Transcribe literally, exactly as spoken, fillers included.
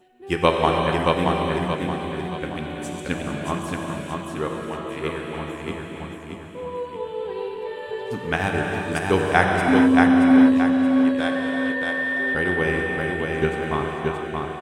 Give up on, give up on, give up on, I've been consistent for months and for months, you're up one hater, one hater, one hater. It doesn't matter, just go back, just go back, just go back, get back, get back, right away, right away, just fine, just fine.